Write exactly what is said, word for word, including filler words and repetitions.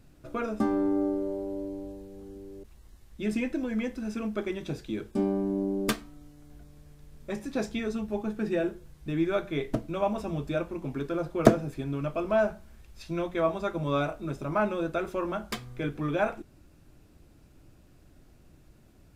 las cuerdas. Y el siguiente movimiento es hacer un pequeño chasquido. Este chasquido es un poco especial debido a que no vamos a mutear por completo las cuerdas haciendo una palmada, sino que vamos a acomodar nuestra mano de tal forma que el pulgar